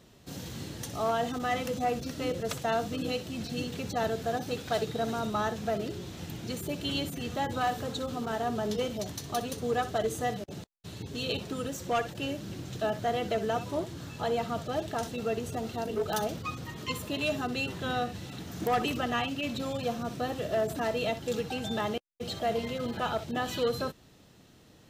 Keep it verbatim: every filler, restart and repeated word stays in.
और हमारे विधायक जी का ये प्रस्ताव भी है कि झील के चारों तरफ एक परिक्रमा मार्ग बने, जिससे कि ये सीता द्वार का जो हमारा मंदिर है और ये पूरा परिसर है, ये एक टूरिस्ट स्पॉट के तरह डेवलप हो और यहाँ पर काफ़ी बड़ी संख्या में लोग आए। इसके लिए हम एक बॉडी बनाएंगे जो यहाँ पर सारी एक्टिविटीज़ मैनेज करेंगे, उनका अपना सोर्स ऑफ